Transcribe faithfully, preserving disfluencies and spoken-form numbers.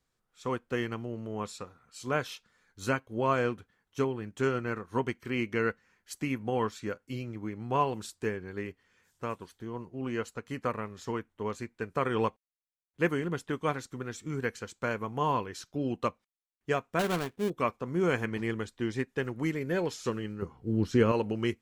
Soittajina muun muassa Slash, Zakk Wylde, Jolene Turner, Robbie Krieger, Steve Morse ja Yngwie Malmsteen, eli taatusti on uljasta kitaran soittoa sitten tarjolla. Levy ilmestyy kahdeskymmenesyhdeksäs päivä maaliskuuta, ja päivänä kuukautta myöhemmin ilmestyy sitten Willie Nelsonin uusi albumi